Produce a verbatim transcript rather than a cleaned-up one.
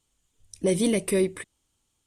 La ville accueille plus